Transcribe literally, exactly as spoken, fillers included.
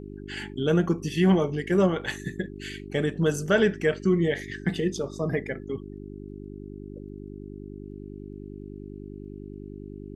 اللي انا كنت فيهم قبل كده م- كانت مزبله كرتون يا اخي، ما كانتش اغصانها كرتون.